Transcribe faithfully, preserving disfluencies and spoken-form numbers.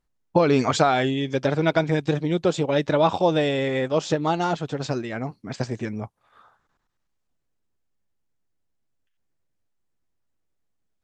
Jolín, o sea, y detrás de una canción de tres minutos, igual hay trabajo de dos semanas, ocho horas al día, ¿no? Me estás diciendo.